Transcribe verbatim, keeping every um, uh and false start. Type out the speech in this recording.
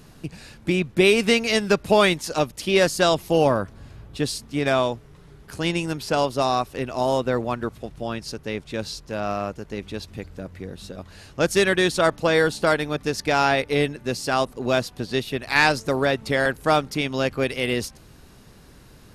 be bathing in the points of T S L four. Just, you know, cleaning themselves off in all of their wonderful points that they've just uh, that they've just picked up here. So let's introduce our players, starting with this guy in the southwest position as the Red Terran from Team Liquid. It is